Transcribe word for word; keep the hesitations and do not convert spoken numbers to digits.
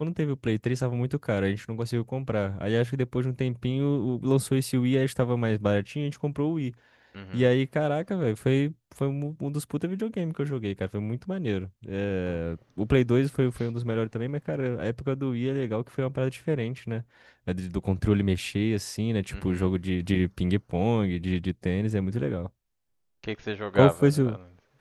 quando teve o Play três tava muito caro, a gente não conseguiu comprar. Aí acho que depois de um tempinho o- lançou esse Wii, aí estava mais baratinho, a gente comprou o Wii. E Uhum. aí, caraca, velho, foi, foi um, um dos puta videogame que eu joguei, cara. Foi muito maneiro. É, o Play dois foi, foi um dos melhores também, mas, cara, a época do Wii é legal que foi uma parada diferente, né? É de- do controle mexer, assim, né? Tipo, Uhum. jogo de, de ping-pong, de, de tênis, é muito legal. O que que você Qual foi jogava? seu.